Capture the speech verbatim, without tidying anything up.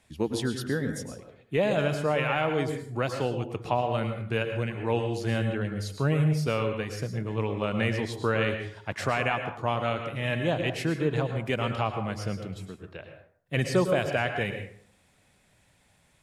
What was your experience like? Yeah, that's right. I always wrestle with the pollen a bit when it rolls in during the spring, so they sent me the little uh, nasal spray. I tried out the product, and yeah, it sure did help me get on top of my symptoms for the day. And it's so fast acting.